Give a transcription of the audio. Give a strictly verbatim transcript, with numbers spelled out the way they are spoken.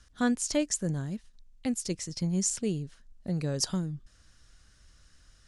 Hans takes the knife and sticks it in his sleeve and goes home.